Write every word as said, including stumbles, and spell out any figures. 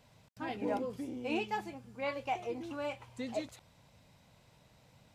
You know, he doesn't really get into it. Did you?